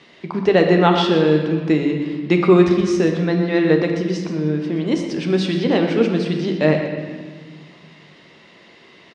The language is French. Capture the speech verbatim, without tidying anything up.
Écouter la démarche donc des, des co-autrices du manuel d'activisme féministe, je me suis dit la même chose, je me suis dit, eh,